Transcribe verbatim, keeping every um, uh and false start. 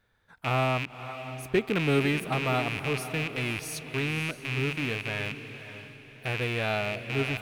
Um, speaking of movies, I'm, uh, I'm hosting a Scream movie event at a uh, movie